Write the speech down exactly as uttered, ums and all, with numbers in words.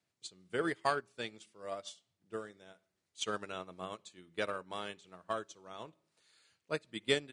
some very hard things for us during that Sermon on the Mount to get our minds and our hearts around. I'd like to begin